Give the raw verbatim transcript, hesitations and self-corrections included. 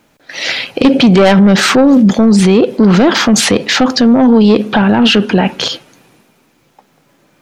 Épiderme fauve bronzé ou vert foncé, fortement rouillé par larges plaques.